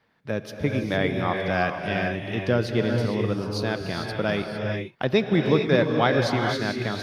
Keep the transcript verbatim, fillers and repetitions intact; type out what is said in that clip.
that's piggybacking off that, and it, it does get into a little bit of the snap counts. But I, I, I think we've looked at wide receiver snap counts